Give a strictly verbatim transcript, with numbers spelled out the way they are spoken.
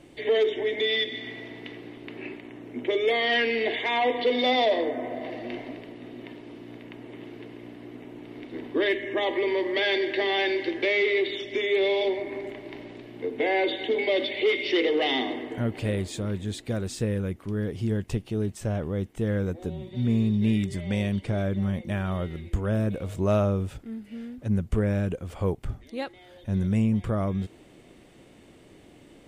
First, we need to learn how to love. The great problem of mankind today is still that there's too much hatred around. Okay, so I just got to say, like, he articulates that right there, that the main needs of mankind right now are the bread of love mm-hmm. and the bread of hope. Yep. And the main problems.